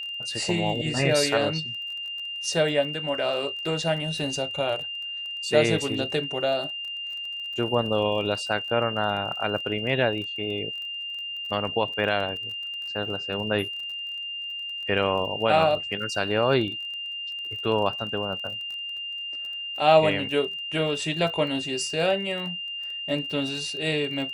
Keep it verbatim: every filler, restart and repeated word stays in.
hace como Sí, un y se mes, algo habían, así. se habían demorado dos años en sacar la Sí, sí, segunda yo, temporada. yo cuando la sacaron a, a la primera dije, no, no puedo esperar a que- hacer la segunda, y, pero bueno, Ah, al final salió y estuvo bastante buena también. ah, bueno, Eh, yo, yo sí la conocí este año, entonces eh, me